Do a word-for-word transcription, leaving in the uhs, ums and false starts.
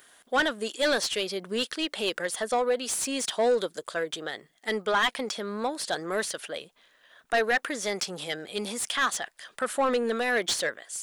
One of the illustrated weekly papers has already seized hold of the clergyman, and blackened him most unmercifully, by representing him in his cassock, performing the marriage service.